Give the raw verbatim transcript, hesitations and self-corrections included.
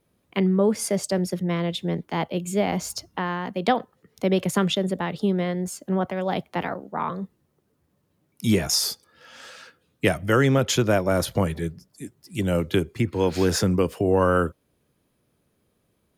And most systems of management that exist, uh, they don't. They make assumptions about humans and what they're like that are wrong. Yes. Yeah, very much to that last point. It, it, you know, to people have listened before,